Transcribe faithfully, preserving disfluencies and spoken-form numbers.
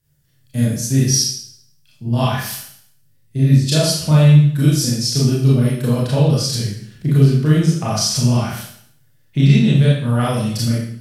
And it's this: life. It is just plain good sense to live the way God told us to, because it brings us to life. He didn't invent morality to make